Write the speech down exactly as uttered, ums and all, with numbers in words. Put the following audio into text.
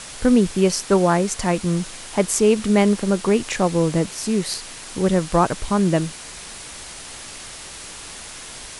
Prometheus, the wise Titan, had saved men from a great trouble that Zeus would have brought upon them.